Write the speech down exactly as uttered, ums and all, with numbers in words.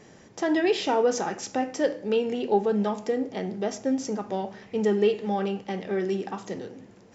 thundery showers are expected mainly over northern and western Singapore in the late morning and early afternoon